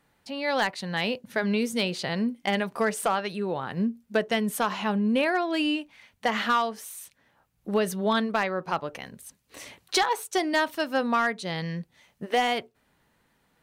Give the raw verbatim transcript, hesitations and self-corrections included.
your election night from News Nation and, of course, saw that you won, but then saw how narrowly the House was won by Republicans. Just enough of a margin that